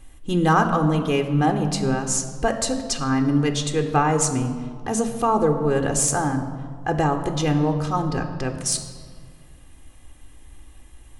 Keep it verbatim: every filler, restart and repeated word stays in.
He not only gave money to us, but took time in which to advise me, as a father would a son, about the general conduct of the school.